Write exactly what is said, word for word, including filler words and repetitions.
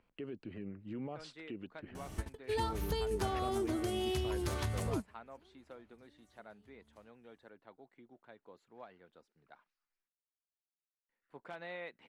Give it to him. You must 현지 give it 북한 to him. 유학생들 와 산업 시설 등을 시찰한 뒤 전용 열차를 타고 귀국할 것으로 알려졌습니다. 북한의